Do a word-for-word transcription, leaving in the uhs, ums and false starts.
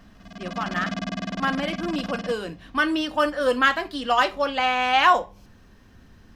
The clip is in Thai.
เดี๋ยวก่อนนะมันไม่ได้เพิ่งมีคนอื่นมันมีคนอื่นมาตั้งกี่ร้อยคนแล้ว